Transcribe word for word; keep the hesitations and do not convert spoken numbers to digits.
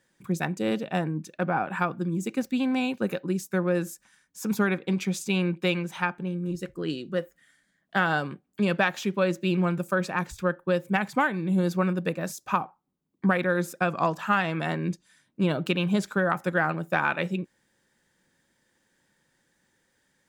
presented and about how the music is being made. Like, at least there was some sort of interesting things happening musically with, um, you know, Backstreet Boys being one of the first acts to work with Max Martin, who is one of the biggest pop writers of all time, and, you know, getting his career off the ground with that. I think